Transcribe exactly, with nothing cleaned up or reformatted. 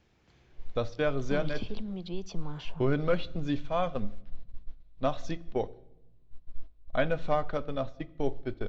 Das wäre sehr nett. Wohin möchten Sie fahren? Nach Siegburg. Eine Fahrkarte nach Siegburg, bitte.